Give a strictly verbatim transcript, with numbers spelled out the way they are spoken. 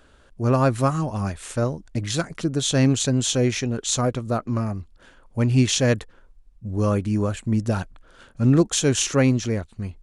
Well, I vow I felt exactly the same sensation at sight of that man, when he said, "Why do you ask me that?" and looked so strangely at me.